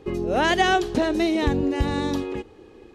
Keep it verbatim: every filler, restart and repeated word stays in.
Adam Pemiana